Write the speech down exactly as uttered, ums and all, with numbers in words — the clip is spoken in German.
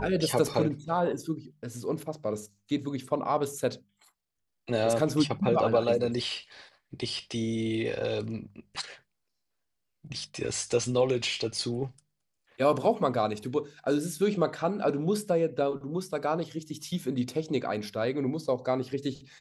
Alter, das, das Potenzial halt, ist wirklich, es ist unfassbar. Das geht wirklich von A bis Z. Ja, das kannst du ich habe halt aber leider nicht, nicht die, ähm, nicht das, das Knowledge dazu. Ja, aber braucht man gar nicht. Du, also es ist wirklich, man kann, also du musst da, da, du musst da gar nicht richtig tief in die Technik einsteigen und du musst auch gar nicht richtig